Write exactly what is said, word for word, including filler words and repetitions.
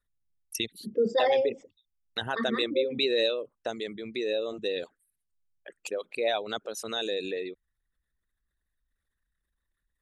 Sí, Tú también vi, sabes, ajá, ajá, también vi un dime. video, también vi un video donde creo que a una persona le, le dio